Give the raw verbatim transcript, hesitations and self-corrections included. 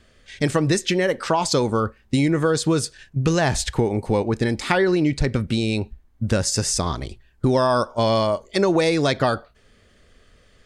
And from this genetic crossover, the universe was blessed, quote unquote, with an entirely new type of being, the Sasani, who are, uh, in a way, like our